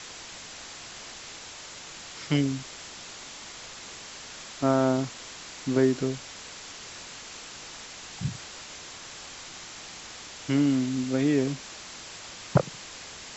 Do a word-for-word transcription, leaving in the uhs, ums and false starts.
हम्म। हाँ, वही तो। हम्म, वही है।